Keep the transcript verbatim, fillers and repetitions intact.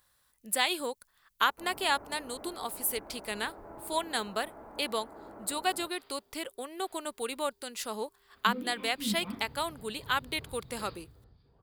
যাইহোক, আপনাকে আপনার নতুন অফিসের ঠিকানা, ফোন নম্বর এবং যোগাযোগের তথ্যের অন্য কোনও পরিবর্তন সহ আপনার ব্যবসায়িক অ্যাকাউন্টগুলি আপডেট করতে হবে।